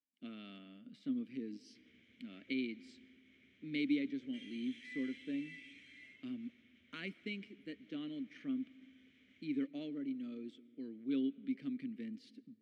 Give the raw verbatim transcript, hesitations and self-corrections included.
uh, some of his uh, aides, maybe I just won't leave sort of thing. Um, I think that Donald Trump either already knows or will become convinced